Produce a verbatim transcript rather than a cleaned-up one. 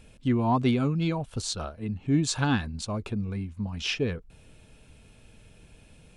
You are the only officer in whose hands I can leave my ship.